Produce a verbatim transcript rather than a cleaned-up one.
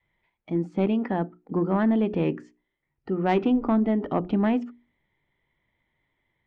and setting up Google Analytics to writing content optimized